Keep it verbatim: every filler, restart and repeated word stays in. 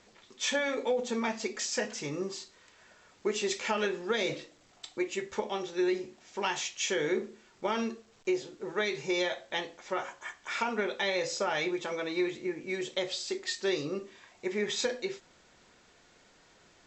two automatic settings, which is coloured red, which you put onto the flash tube. One is red here, and for one hundred A S A, which I'm going to use, you use F sixteen. If you set if